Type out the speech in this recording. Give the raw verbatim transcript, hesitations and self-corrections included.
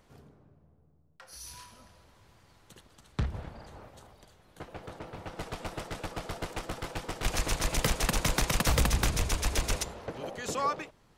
Tudo que sobe,